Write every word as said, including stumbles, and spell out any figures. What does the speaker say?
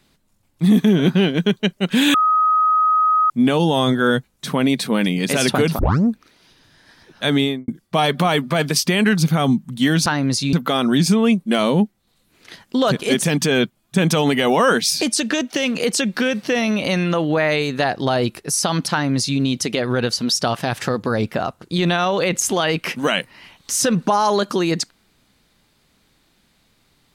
No longer twenty twenty. Is it's that a good thing? I mean, by by by the standards of how years Times you- have gone recently, no. Look, they tend to tend to only get worse. It's a good thing. It's a good thing in the way that, like, sometimes you need to get rid of some stuff after a breakup. You know, it's like, right. Symbolically, it's